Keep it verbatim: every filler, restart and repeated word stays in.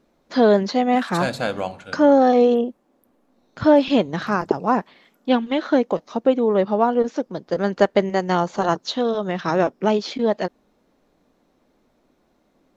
เทิร์นใช่ไหมคะใช่ใช่ wrong เค turn ยเคยเห็นนะคะแต่ว่ายังไม่เคยกดเข้าไปดูเลยเพราะว่ารู้สึกเหมือนจะมันจะเป็นแนวสลัชเชอร์ไหมคะแบบไล่เชือด